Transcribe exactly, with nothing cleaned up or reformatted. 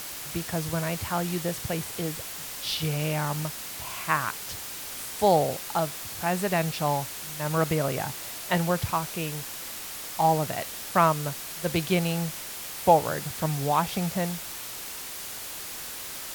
because when I tell you this place is jam-packed, full of presidential memorabilia. And we're talking all of it from the beginning forward, from Washington